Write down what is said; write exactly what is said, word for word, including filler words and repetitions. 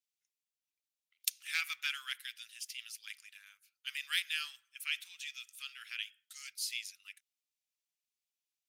have a better record than his team is likely to have. I mean, right now, if I told you the Thunder had a good season, like